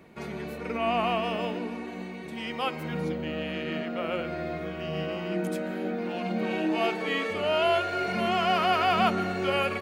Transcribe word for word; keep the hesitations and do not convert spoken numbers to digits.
Die Frau, die man fürs Leben liebt, nur du hast die Sonne, der